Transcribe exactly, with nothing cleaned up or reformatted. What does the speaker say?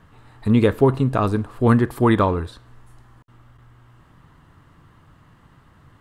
and you get fourteen thousand four hundred forty dollars.